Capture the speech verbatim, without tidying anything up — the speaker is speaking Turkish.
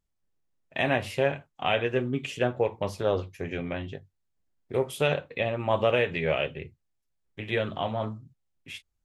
En aşağı ailede bir kişiden korkması lazım çocuğun bence. Yoksa yani madara ediyor aileyi. Biliyorsun aman işte